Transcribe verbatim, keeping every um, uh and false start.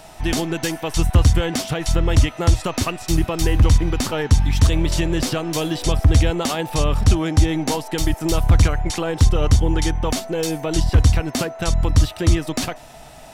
Die Runde denkt, was ist das für ein Scheiß, wenn mein Gegner anstatt Punchen lieber Name-Dropping betreibt. Ich streng mich hier nicht an, weil ich mach's mir gerne einfach. Du hingegen baust gern Beats in einer verkackten Kleinstadt. Runde geht doch schnell, weil ich halt keine Zeit hab und ich kling hier so kack.